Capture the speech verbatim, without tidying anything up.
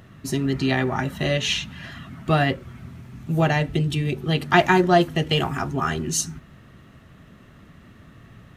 using the D I Y fish, but what I've been doing, like, I, I like that they don't have lines.